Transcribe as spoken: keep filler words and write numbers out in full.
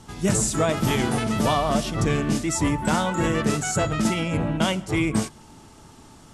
Yes, right here in Washington, D C, founded in seventeen ninety.